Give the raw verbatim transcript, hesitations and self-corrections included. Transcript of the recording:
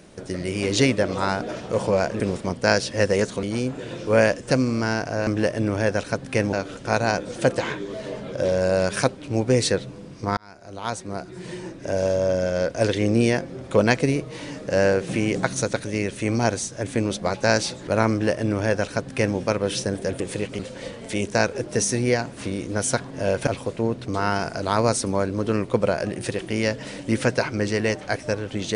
اللي هي جيدة مع أخوة ألفين وثمانية عشر هذا يدخل، وتم لأنه هذا الخط كان قرار فتح خط مباشر مع العاصمة الغينية كوناكري في أقصى تقدير في مارس ألفين وسبعة عشر، برغم لأنه هذا الخط كان مبرمج في سنة ألفين أفريقيا في إطار التسريع في نسق في الخطوط مع العواصم والمدن الكبرى الإفريقية لفتح مجالات أكثر للرجال.